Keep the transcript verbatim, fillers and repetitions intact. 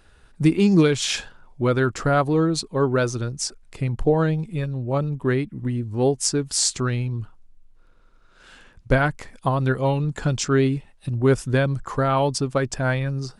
The English, whether travelers or residents, came pouring in one great revulsive stream. Back on their own country, and with them crowds of Italians